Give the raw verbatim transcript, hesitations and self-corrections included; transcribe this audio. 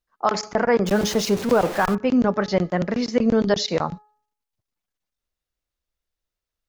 Els terrenys on se situa el càmping no presenten risc d'inundació.